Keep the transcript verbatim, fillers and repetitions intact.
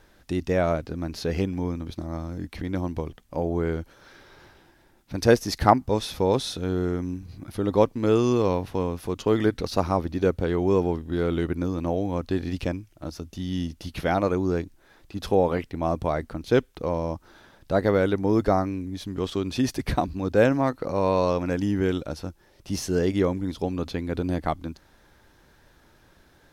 Det er der, at man ser hen mod, når vi snakker kvindehåndbold. Og øh, fantastisk kamp også for os. Øh, jeg følger godt med og får, får trykket lidt, og så har vi de der perioder, hvor vi bliver løbet ned af Norge, og det er det, de kan. Altså, de, de kværner derudad. De tror rigtig meget på eget koncept, og der kan være lidt modgang, ligesom vi også så den sidste kamp mod Danmark, og men alligevel, altså, de sidder ikke i omklædningsrummet og tænker, den her kamp, den